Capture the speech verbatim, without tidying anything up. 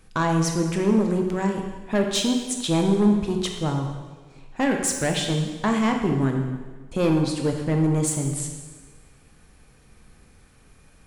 Eyes were dreamily bright, her cheeks genuine peach blow, her expression a happy one, tinged with reminiscence.